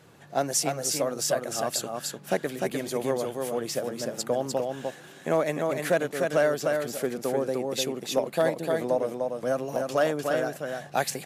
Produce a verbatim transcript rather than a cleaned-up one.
and the same at the start of the second half. So effectively, the game's over with forty-seven minutes gone. But you know, in, in credit to the players that came through the door, they, they showed a lot of character. We had a lot of, we had a lot of play with that. Actually,